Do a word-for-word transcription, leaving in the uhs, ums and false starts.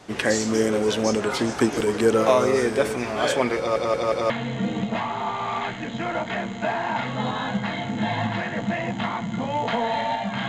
He came in and was one of the few people to get up. Uh, oh yeah, definitely. I just wanted to. Uh, uh, uh, you should have been there.